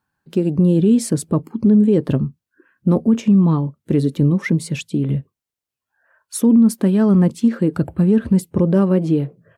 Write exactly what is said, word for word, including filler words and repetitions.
дней рейса с попутным ветром, но очень мал при затянувшемся штиле. Судно стояло на тихой, как поверхность пруда, воде,